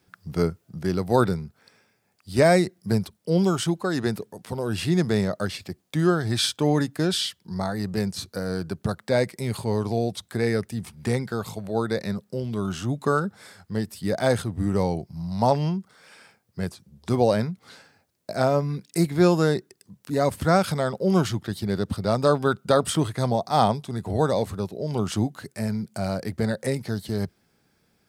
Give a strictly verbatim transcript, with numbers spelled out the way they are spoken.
we willen worden. Jij bent onderzoeker, je bent, van origine ben je architectuurhistoricus, maar je bent uh, de praktijk ingerold, creatief denker geworden en onderzoeker met je eigen bureau Man, met dubbel N. Um, ik wilde jou vragen naar een onderzoek dat je net hebt gedaan. Daar werd, daarop sloeg ik helemaal aan toen ik hoorde over dat onderzoek. En uh, ik ben er één keertje